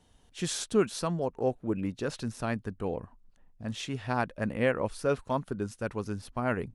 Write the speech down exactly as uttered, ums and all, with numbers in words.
She stood somewhat awkwardly just inside the door, and she had an air of self-confidence that was inspiring.